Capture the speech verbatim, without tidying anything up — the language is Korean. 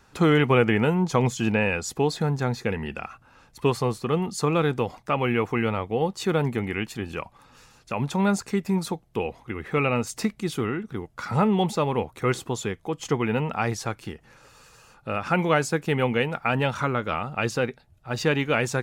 토요일 보내드리는 정수진의 스포츠 현장 시간입니다. 스포츠 선수들은 설날에도 땀 흘려 훈련하고 치열한 경기를 치르죠. 자, 엄청난 스케이팅 속도, 그리고 현란한 스틱 기술, 그리고 강한 몸싸움으로 겨울 스포츠의 꽃으로 불리는 아이스하키. 어, 한국 아이스하키의 명가인 안양 한라가 아이스, 아시아리그 아이스하키